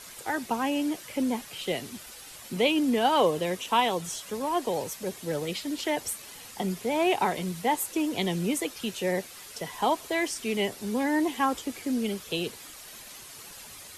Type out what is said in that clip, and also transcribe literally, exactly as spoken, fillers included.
are buying connection. They know their child struggles with relationships, and they are investing in a music teacher to help their student learn how to communicate